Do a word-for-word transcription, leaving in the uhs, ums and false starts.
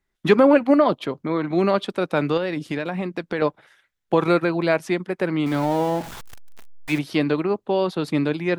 Yo me vuelvo un ocho, me vuelvo un ocho tratando de dirigir a la gente, pero por lo regular siempre termino dirigiendo grupos o siendo el líder